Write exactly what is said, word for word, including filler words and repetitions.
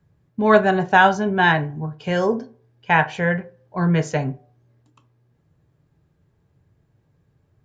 More than a thousand men were killed, captured, or missing.